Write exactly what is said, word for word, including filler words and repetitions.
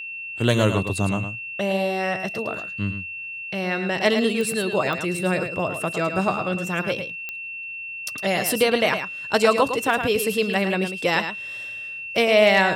Hur länge har det gått hos Anna? Eh, ett år. Mm. Eh, eller just nu går jag inte. Just nu har jag uppehåll för att jag behöver inte terapi. Eh, så det är väl det. Att jag har gått i terapi så himla himla mycket. Eh,